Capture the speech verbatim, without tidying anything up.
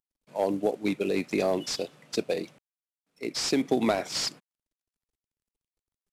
on what we believe the answer to be. It's simple maths.